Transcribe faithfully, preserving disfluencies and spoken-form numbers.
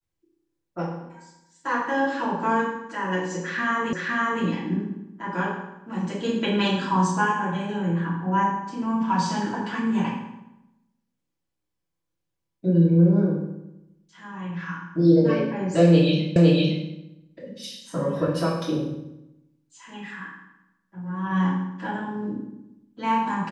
สตาร์เตอร์เขาก็จานละสิบห้าเหรียญแต่ก็เหมือนจะกินเป็นเมนคอร์สบ้านเราได้เลยค่ะเพราะว่าที่นู่นพอร์ชั่นค่อนข้างใหญ่อืมใช่ค่ะดีเลยนั่งไปเรื่องนี้เรื่องนี้ใช่สำหรับคนชอบกินใช่ค่ะแต่ว่าก็ต้องแลกมา